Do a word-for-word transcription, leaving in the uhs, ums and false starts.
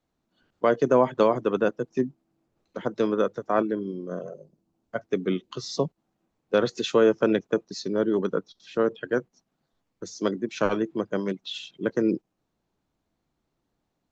وبعد كده واحدة واحدة بدأت أكتب لحد ما بدأت أتعلم آه، أكتب القصة. درست شوية فن كتابة السيناريو وبدأت في شوية حاجات، بس ما أكدبش عليك ما كملتش. لكن